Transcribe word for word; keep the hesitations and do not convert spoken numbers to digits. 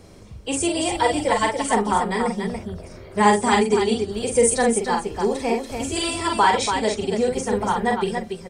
इसीलिए अधिक राहत की संभावना नहीं है। राजधानी दिल्ली इस सिस्टम से काफी दूर है, इसीलिए यहाँ बारिश की गतिविधियों की संभावना बेहद बेहद